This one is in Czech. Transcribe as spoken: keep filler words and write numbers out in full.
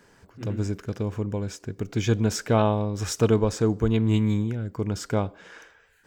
ta hmm. vizitka toho fotbalisty, protože dneska zase ta doba se úplně mění a jako dneska